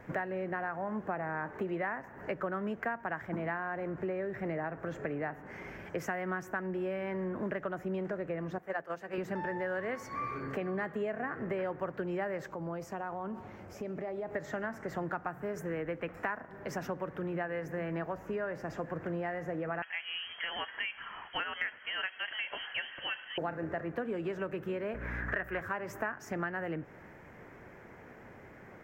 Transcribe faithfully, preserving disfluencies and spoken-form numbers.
en Aragón para actividad económica, para generar empleo y generar prosperidad. Es además también un reconocimiento que queremos hacer a todos aquellos emprendedores que en una tierra de oportunidades como es Aragón siempre haya personas que son capaces de detectar esas oportunidades de negocio, esas oportunidades de llevar a lugar del territorio, y es lo que quiere reflejar esta Semana del Empleo.